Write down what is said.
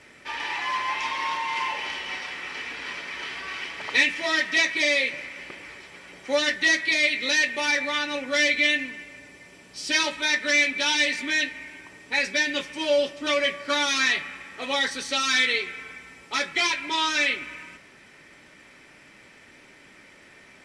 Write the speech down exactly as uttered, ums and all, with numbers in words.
And for a decade, for a decade led by Ronald Reagan, self-aggrandizement has been the full-throated cry of our society. I've got mine.